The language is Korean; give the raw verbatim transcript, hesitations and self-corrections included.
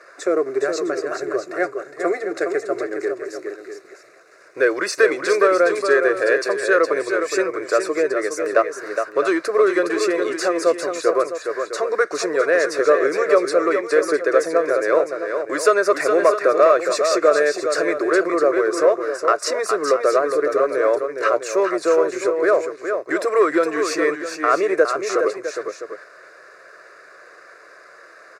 여러분들이 하신 말씀 많은 것 같아요. 정의진 문자 캐스터 한번 연결해보겠습니다. 네, 우리 시대 민중가요라는 주제에 대해 청취자 여러분이 보내주신 문자 소개해드리겠습니다. 먼저 유튜브로 의견 주신 이창섭 청취자분, 천구백구십 년에 제가 의무경찰로 입대했을 때가 생각나네요. 울산에서 데모 막다가 휴식 시간에 고참이 노래 부르라고 해서 아침이슬 불렀다가 한 소리 들었네요. 다 추억이죠 해주셨고요. 유튜브로 의견 주신 아밀이다 청취자분,